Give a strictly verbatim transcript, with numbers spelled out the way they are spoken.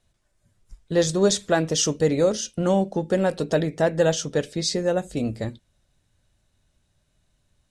Les dues plantes superiors no ocupen la totalitat de la superfície de la finca.